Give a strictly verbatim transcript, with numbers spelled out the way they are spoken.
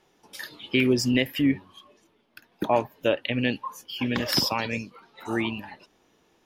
He was nephew of the eminent humanist Simon Greenacre.